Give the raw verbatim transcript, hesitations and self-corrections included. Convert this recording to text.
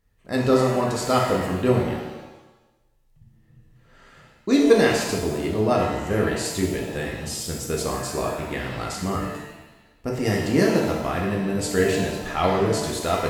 and doesn't want to stop them from doing it. We've been asked to believe a lot of very stupid things since this onslaught began last month, but the idea that the Biden administration is powerless to stop a